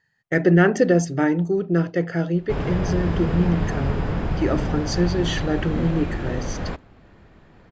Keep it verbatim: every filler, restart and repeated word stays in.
Er benannte das Weingut nach der Karibikinsel Dominica, die auf Französisch La Dominique heißt.